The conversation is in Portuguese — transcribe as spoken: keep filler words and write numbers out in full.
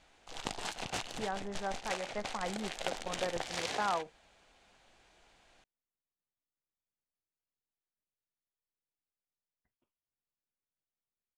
E às vezes ela saía até faísca quando era de metal.